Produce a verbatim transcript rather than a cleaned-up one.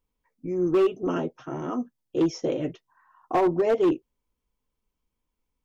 You read my palm, he said. Already